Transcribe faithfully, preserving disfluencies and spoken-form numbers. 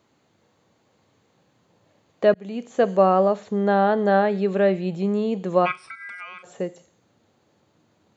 Таблица баллов на на Евровидении двадцать двадцать.